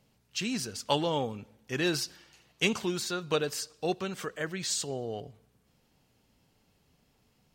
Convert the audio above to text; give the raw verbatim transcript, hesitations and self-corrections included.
Jesus alone. It is inclusive, but it's open for every soul.